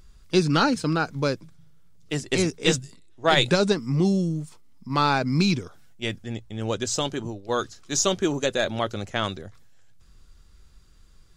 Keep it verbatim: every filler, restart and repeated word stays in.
It's nice. I'm not, but it's, it's, it, it's, it's right. It doesn't move my meter. Yeah, and you know what? There's some people who worked. There's some people who got that marked on the calendar.